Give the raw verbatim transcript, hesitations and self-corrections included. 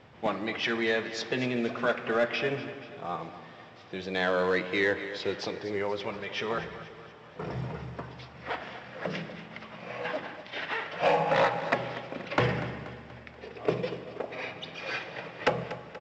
Want to make sure we have it spinning in the correct direction. Um, there's an arrow right here, so it's something we always want to make sure.